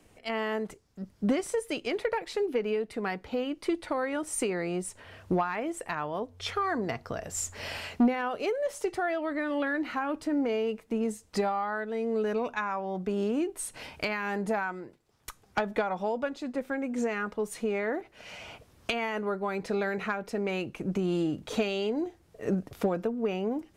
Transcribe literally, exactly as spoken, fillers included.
And this is the introduction video to my paid tutorial series, Wise Owl Charm Necklace. Now in this tutorial we're going to learn how to make these darling little owl beads, and um, I've got a whole bunch of different examples here, and we're going to learn how to make the cane for the wing,